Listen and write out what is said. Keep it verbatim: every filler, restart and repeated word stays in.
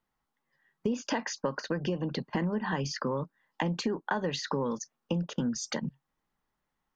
These textbooks were given to Penwood High School and two other schools in Kingston.